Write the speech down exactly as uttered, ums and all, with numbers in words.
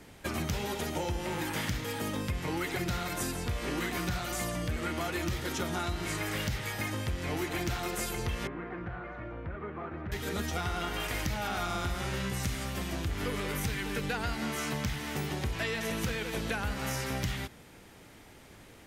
Pole to pole, we can dance, we can dance. Everybody look at your hands. We can dance, we can dance. Everybody's taking a chance. Well, it's safe to dance. Yes, it's safe to dance.